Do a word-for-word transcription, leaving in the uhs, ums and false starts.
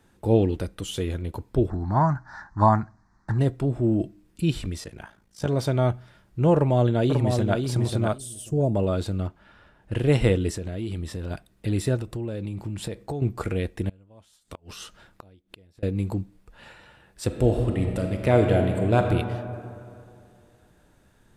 koulutettu siihen niin kuin puhumaan, vaan ne puhuu ihmisenä, sellaisena normaalina ihmisenä, ihmisenä suomalaisena, rehellisenä ihmisenä, eli sieltä tulee niin kuin se konkreettinen vastaus kaikkeen, se, niin kuin, se pohdinta, ne käydään niin kuin läpi.